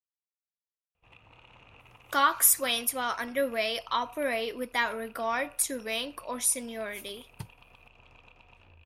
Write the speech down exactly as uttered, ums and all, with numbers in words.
Coxswains while underway operate without regard to rank or seniority.